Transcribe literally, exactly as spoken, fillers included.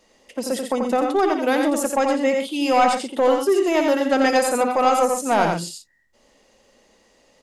As pessoas põem tanto olho grande, você pode ver que eu acho que todos os ganhadores da Mega Sena foram assassinados.